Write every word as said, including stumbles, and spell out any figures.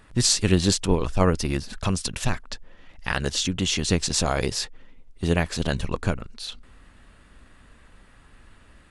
This irresistible authority is a constant fact, and its judicious exercise is an accidental occurrence.